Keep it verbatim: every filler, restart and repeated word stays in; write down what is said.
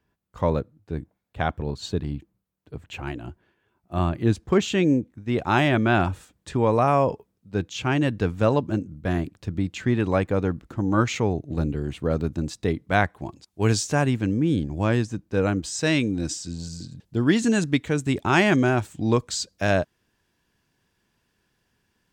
call it the capital city of China, uh, is pushing the I M F to allow the China Development Bank to be treated like other commercial lenders rather than state-backed ones. What does that even mean? Why is it that I'm saying this? Is... The reason is because the I M F looks at